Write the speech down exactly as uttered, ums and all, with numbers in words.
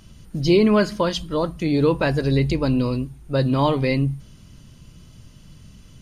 Jane was first brought to Europe as a relative unknown by Nor Wend.